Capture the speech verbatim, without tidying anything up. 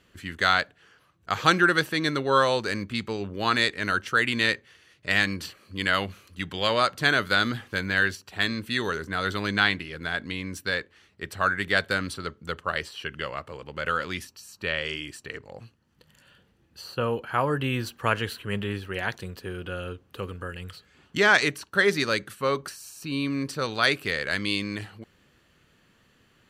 If you've got a hundred of a thing in the world and people want it and are trading it, and, you know, you blow up ten of them, then there's ten fewer. There's now there's only ninety, and that means that it's harder to get them, so the, the price should go up a little bit, or at least stay stable. So how are these projects communities reacting to the token burnings? Yeah, it's crazy. Like, folks seem to like it. I mean,